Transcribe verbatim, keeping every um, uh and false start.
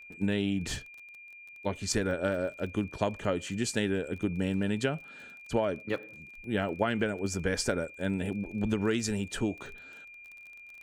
need, like you said, a, a good club coach. You just need a, a good man manager. That's why, yep. you know, Wayne Bennett was the best at it. And he, the reason he took